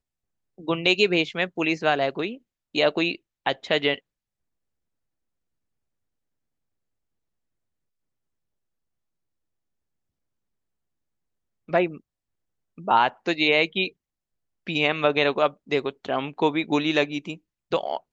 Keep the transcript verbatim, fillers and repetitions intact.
गुंडे के भेष में पुलिस वाला है कोई, या कोई अच्छा जन। भाई बात तो ये है कि पीएम वगैरह को, अब देखो ट्रम्प को भी गोली लगी थी, तो